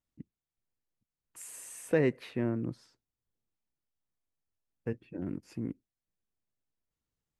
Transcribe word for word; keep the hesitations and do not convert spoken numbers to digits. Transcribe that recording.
Sete anos. Sete anos, sim.